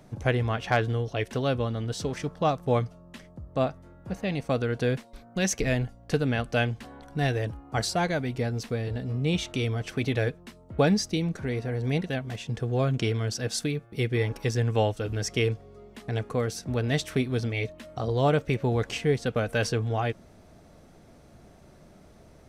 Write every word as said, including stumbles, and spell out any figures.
and pretty much has no life to live on on the social platform. But with any further ado, let's get into the meltdown. Now then, our saga begins when Niche Gamer tweeted out, "One Steam creator has made it their mission to warn gamers if Sweet Baby Incorporated is involved in this game." And of course, when this tweet was made, a lot of people were curious about this and why.